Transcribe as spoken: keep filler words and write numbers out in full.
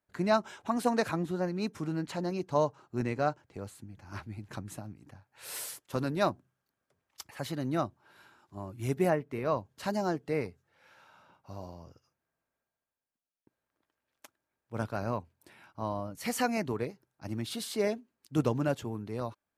그냥 황성대 강소사님이 부르는 찬양이 더 은혜가 되었습니다. 아멘. 감사합니다. 저는요, 사실은요, 어, 예배할 때요, 찬양할 때, 어, 뭐랄까요, 어, 세상의 노래, 아니면 씨씨엠도 너무나 좋은데요.